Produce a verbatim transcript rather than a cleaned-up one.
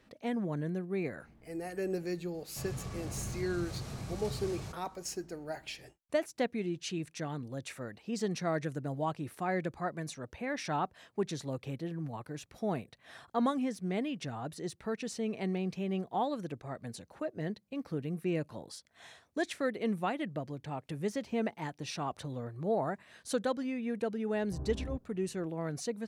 and one in the rear. And that individual sits and steers almost in the opposite direction. That's Deputy Chief John Litchford. He's in charge of the Milwaukee Fire Department's repair shop, which is located in Walker's Point. Among his many jobs is purchasing and maintaining all of the department's equipment, including vehicles. Litchford invited Bubbler Talk to visit him at the shop to learn more, so W U W M's digital producer Lauren Sigvith